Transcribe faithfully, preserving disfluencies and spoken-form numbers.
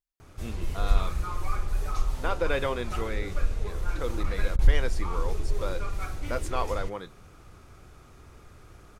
Mm-hmm. Um, not that I don't enjoy, you know, totally made up fantasy worlds, but that's not what I wanted.